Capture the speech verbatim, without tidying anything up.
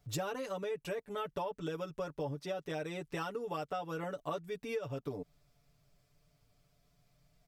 જ્યારે અમે ટ્રેકના top level પર પહોંચ્યા ત્યારે ત્યાંનું વાતાવરણ અદ્વિતીય હતું.